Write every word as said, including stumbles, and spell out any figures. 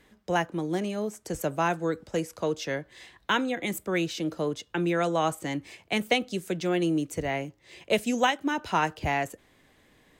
Black millennials to survive workplace culture. I'm your inspiration coach, Amira Lawson, and thank you for joining me today. If you like my podcast,